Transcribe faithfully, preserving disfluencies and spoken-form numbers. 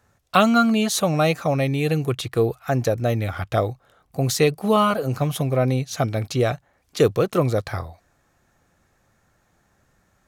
आं आंनि संनाय-खावनायनि रोंग'थिखौ आनजाद नायनो हाथाव गंसे गुवार ओंखाम संग्रानि सानदांथिया जोबोद रंजाथाव।